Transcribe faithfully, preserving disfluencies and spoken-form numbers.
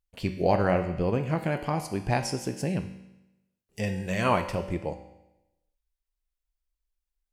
keep water out of a building, how can I possibly pass this exam? And now I tell people,